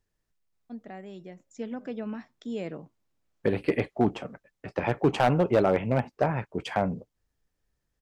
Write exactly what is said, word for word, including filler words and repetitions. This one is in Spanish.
contra de ellas, si es lo que yo más quiero. Pero es que escúchame, estás escuchando y a la vez no estás escuchando.